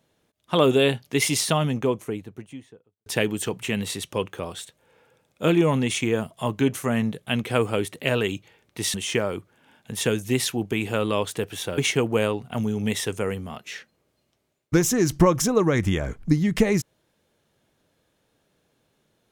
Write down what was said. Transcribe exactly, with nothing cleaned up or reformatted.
Hello there, this is Simon Godfrey, the producer of the Tabletop Genesis podcast. Earlier on this year, our good friend and co-host Ellie dismissed the show, and so this will be her last episode. Wish her well, and we'll miss her very much. This is Progzilla Radio, the U K's